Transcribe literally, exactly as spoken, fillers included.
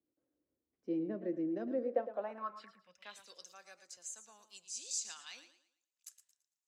Dzień dobry, dzień dobry, witam w kolejnym odcinku podcastu Odwaga bycia sobą i dzisiaj